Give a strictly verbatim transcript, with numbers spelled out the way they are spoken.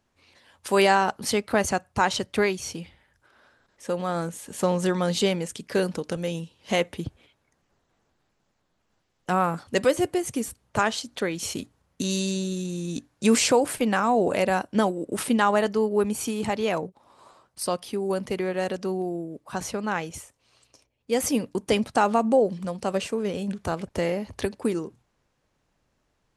Foi a. Você conhece a Tasha Tracie? São umas. São as irmãs gêmeas que cantam também rap. Ah, depois você pesquisa. Tasha Tracie. E. E o show final era. Não, o final era do M C Hariel. Só que o anterior era do Racionais. E assim, o tempo tava bom, não tava chovendo, tava até tranquilo.